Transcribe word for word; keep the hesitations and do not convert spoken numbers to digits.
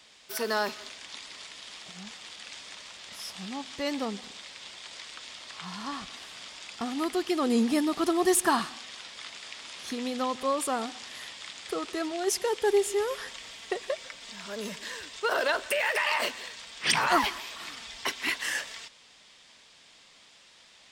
せない。そのペンダント、ああ、あの時の人間の子供ですか。君のお父さん、とても美味しかったですよ。何、笑ってやがれ。